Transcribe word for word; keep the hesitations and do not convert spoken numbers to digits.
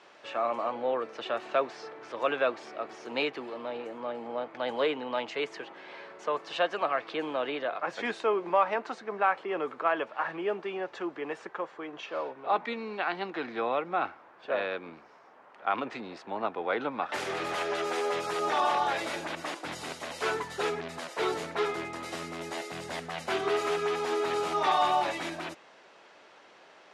Sean an mór tá sé fós sa gholivhaus agus méadú nine lane nine chaser. So tá sé duna har cin á ríide. As fiú so má hentas go mlachlíon go gaiileh a níon daine tú bíon is a cofuin seo. A bín ahan go leor ma. Um amantí níos móna ba bhaileach.